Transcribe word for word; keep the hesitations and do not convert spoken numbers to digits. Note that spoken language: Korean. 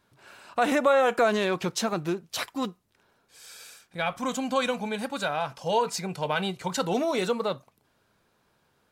아, 해봐야 할 거 아니에요. 격차가 늘, 자꾸. 그러니까 앞으로 좀 더 이런 고민을 해보자. 더 지금 더 많이 격차 너무 예전보다